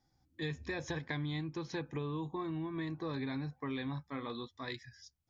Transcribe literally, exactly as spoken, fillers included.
Este acercamiento se produjo en un momento de grandes problemas para los dos países.